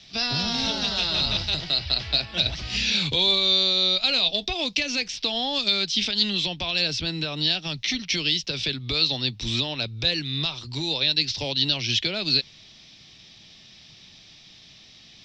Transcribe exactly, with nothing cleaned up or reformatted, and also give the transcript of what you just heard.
euh, alors, on part au Kazakhstan. Euh, Tiffany nous en parlait la semaine dernière. Un culturiste a fait le buzz en épousant la belle Margot. Rien d'extraordinaire jusque-là. Vous avez...